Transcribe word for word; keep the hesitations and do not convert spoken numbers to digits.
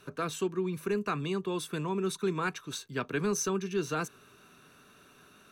Está sobre o enfrentamento aos fenômenos climáticos e a prevenção de desastres.